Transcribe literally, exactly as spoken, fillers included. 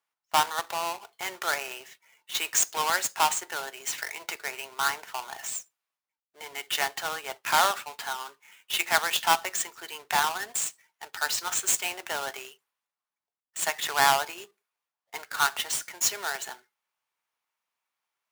Vulnerable and brave, she explores possibilities for integrating mindfulness. And in a gentle yet powerful tone, she covers topics including balance and personal sustainability, sexuality, and conscious consumerism.